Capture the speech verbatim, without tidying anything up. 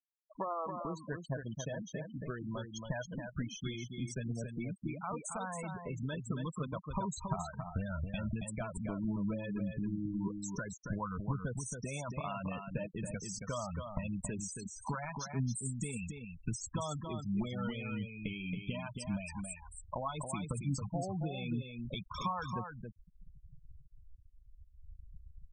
From Mister Kevin Chen, thank you very much, Kevin. Appreciate you sending us these. The outside is meant to look like a postcard, yeah. and it's got blue, red, and blue striped border with a stamp on it that it's a skunk, and it says "Scratch and Sting." The skunk is wearing a gas mask. Oh, I see, but he's holding a card that's